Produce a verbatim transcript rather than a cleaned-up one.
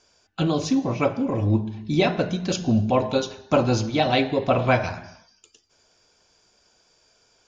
En el seu recorregut hi ha petites comportes per desviar l'aigua per regar.